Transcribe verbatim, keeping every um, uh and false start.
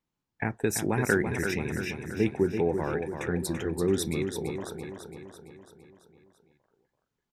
At this At latter this interchange, interchange, Lakewood Boulevard turns into Rosemead Boulevard.